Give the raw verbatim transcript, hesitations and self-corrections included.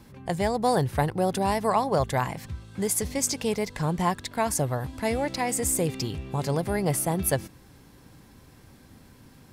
Available in front-wheel drive or all-wheel drive, this sophisticated compact crossover prioritizes safety while delivering a sense of